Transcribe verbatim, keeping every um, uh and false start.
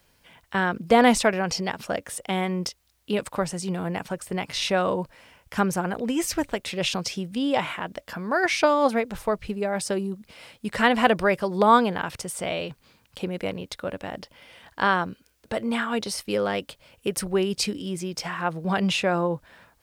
Um, then I started onto Netflix, and you know, of course, as you know, on Netflix, the next show comes on. At least with like traditional T V, I had the commercials right before P V R, so you you kind of had a break long enough to say, okay, maybe I need to go to bed. Um, but now I just feel like it's way too easy to have one show